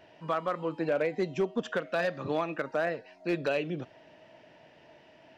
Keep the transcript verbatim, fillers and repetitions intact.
बार बार बोलते जा रहे थे जो कुछ करता है भगवान करता है, तो ये गाय भी